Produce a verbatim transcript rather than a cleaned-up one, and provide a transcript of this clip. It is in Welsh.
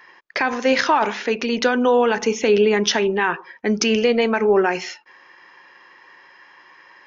Cafodd ei chorff ei gludo nôl at ei theulu yn Tsieina yn dilyn ei marwolaeth.